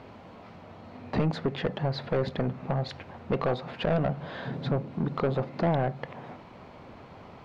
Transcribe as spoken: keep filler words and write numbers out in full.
things which it has faced in the past because of China. So because of that,